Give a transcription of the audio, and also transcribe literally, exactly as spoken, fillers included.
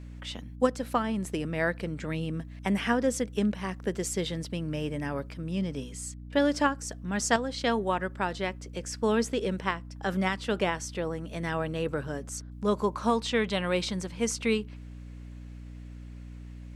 What defines the American dream, and how does it impact the decisions being made in our communities? Trailer Talks Marcellus Shale Water Project explores the impact of natural gas drilling in our neighborhoods, local culture, generations of history,